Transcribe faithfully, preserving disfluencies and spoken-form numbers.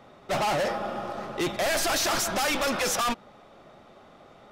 रहा है, एक ऐसा शख्स दाई बन के सामने